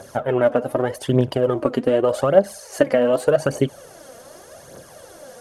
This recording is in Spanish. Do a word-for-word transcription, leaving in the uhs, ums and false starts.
en una plataforma de streaming que dura un poquito de dos horas, cerca de dos horas, así